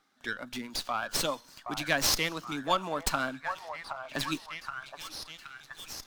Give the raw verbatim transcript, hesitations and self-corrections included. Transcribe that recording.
of James five. So would you guys stand with me one more time as we